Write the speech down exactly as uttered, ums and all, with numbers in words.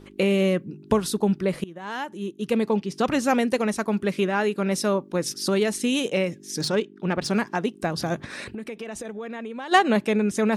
eh, por su complejidad y, y que me conquistó precisamente con esa complejidad y con eso, pues soy así, eh, soy una persona adicta. O sea, no es que quiera ser buena ni mala, no es que sea una